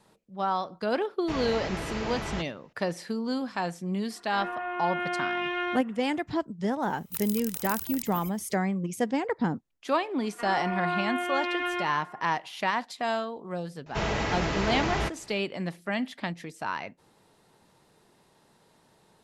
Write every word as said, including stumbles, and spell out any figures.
Well, go to Hulu and see what's new, because Hulu has new stuff all the time. Like Vanderpump Villa, the new docudrama starring Lisa Vanderpump. Join Lisa and her hand-selected staff at Chateau Roosevelt, a glamorous estate in the French countryside.